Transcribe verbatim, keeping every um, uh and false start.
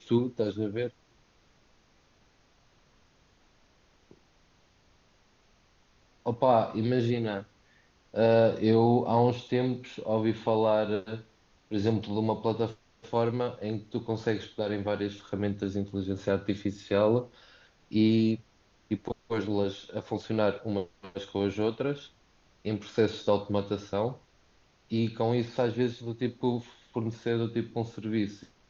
tu, estás a ver? Opa, imagina, ah, eu há uns tempos ouvi falar, eh, por exemplo, de uma plataforma em que tu consegues pegar em várias ferramentas de inteligência artificial e, e pôs-las a funcionar umas com as outras em processos de automatação e com isso às vezes do tipo fornecer do tipo um serviço.